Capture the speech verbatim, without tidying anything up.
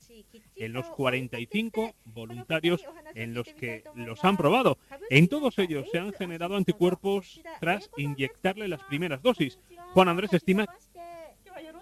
en los cuarenta y cinco voluntarios en los que los han probado. En todos ellos se han generado anticuerpos tras inyectarle las primeras dosis. Juan Andrés estima